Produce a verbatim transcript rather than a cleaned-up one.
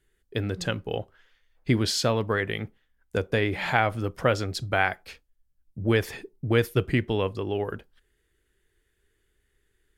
in the temple. He was celebrating that they have the presence back with with the people of the Lord.